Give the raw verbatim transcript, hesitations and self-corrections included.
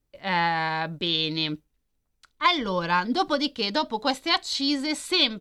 Eh, bene. Allora, dopodiché, dopo queste accise, sempre